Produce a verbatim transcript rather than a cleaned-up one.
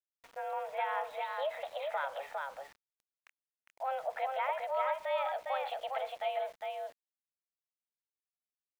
но для сухих и слабых. Он укрепляет волосы, кончики пристают.